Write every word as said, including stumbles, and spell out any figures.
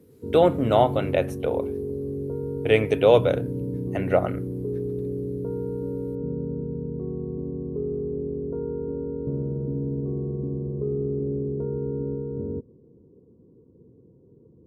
Don't knock on death's door. Ring the doorbell and run.